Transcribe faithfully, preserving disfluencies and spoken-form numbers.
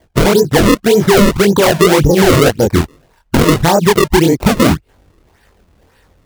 আমাদের গ্রামের পুলিশকে অনুসরণ করার জন্য ধন্যবাদ আপনাকে। আমাদের সাহায্য করতে গেলে খুশি।